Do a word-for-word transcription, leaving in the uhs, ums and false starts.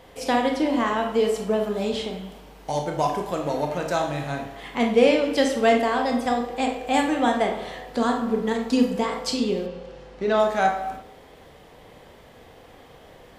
started to have this revelation. ออกไปบอกทุกคนบอกว่าพระเจ้าไม่ให้ And they just went out and tell everyone that God would not give that to you. พี่น้องครับ